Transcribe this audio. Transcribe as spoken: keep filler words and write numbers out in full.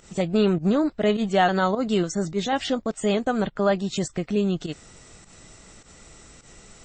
с одним днем, проведя аналогию со сбежавшим пациентом наркологической клиники.